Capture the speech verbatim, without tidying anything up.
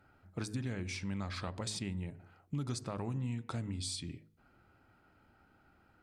разделяющими наши опасения, многосторонние комиссии.